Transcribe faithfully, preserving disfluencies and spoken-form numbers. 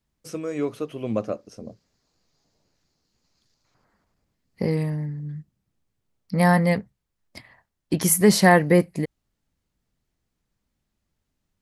tatlısı mı yoksa tulumba tatlısı mı? Ee, yani ikisi de şerbetli.